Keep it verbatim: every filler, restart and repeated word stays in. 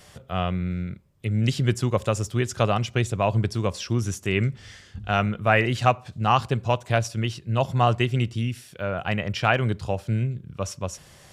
Ähm, nicht in Bezug auf das, was du jetzt gerade ansprichst, aber auch in Bezug aufs Schulsystem. Ähm, weil ich habe nach dem Podcast für mich nochmal definitiv äh, eine Entscheidung getroffen, was, was